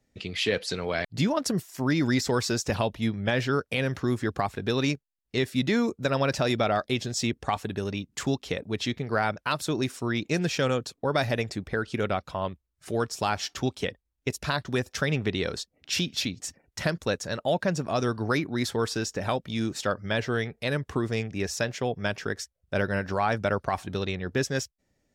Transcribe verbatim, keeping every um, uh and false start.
sinking ships in a way. Do you want some free resources to help you measure and improve your profitability? If you do, then I want to tell you about our Agency Profitability Toolkit, which you can grab absolutely free in the show notes or by heading to parakeeto.com forward slash toolkit. It's packed with training videos, cheat sheets, templates, and all kinds of other great resources to help you start measuring and improving the essential metrics that are going to drive better profitability in your business.